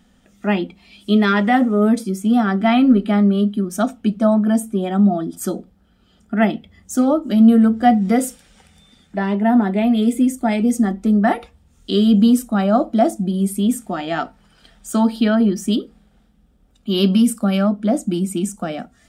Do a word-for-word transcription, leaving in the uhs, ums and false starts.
right? In other words, you see, again we can make use of Pythagoras theorem also, right? So when you look at this diagram, again A C square is nothing but A B square plus B C square. So here you see A B square plus B C square.